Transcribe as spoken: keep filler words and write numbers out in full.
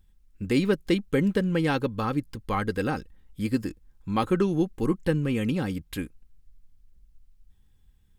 தெய்வத்தைப் பெண்தன்மையாகப் பாவித்துப் பாடுதலால் இஃது மகடூஉப் பொருட்டன்மையணி ஆயிற்று.